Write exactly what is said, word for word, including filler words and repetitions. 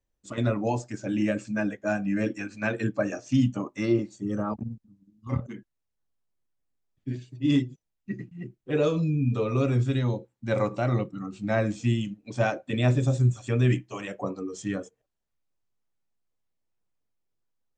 Final Boss que salía al final de cada nivel y al final el payasito, ese era un dolor. Sí, era un dolor en serio derrotarlo, pero al final sí, o sea, tenías esa sensación de victoria cuando lo hacías.